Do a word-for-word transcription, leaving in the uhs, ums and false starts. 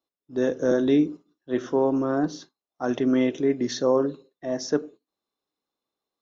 The early reformers ultimately dissolved as a